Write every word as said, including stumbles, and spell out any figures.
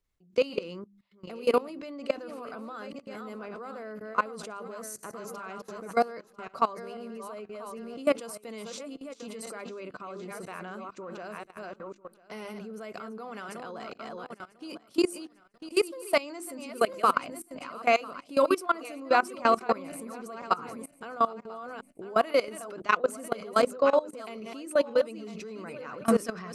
dating, and we had only been together for a month, and then my brother, I was jobless at this time, my brother calls me, and he's like, he had just finished, he just graduated college in Savannah, Georgia, and he was like, I'm going out to L A, he, he's, he's been saying this since he was like five, okay, he always wanted to move out to California since he was like five, I don't know what it is, but that was his like life goal, and he's like living his dream right now. I'm so happy.